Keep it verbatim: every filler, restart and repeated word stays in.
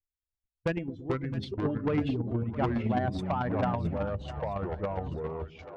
Benny was working this old lady over and he got the last five dollars. Last five dollars.